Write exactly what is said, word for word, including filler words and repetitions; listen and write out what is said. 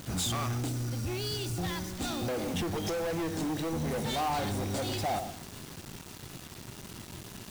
But the triple threat right here, three drills, we have live at the top.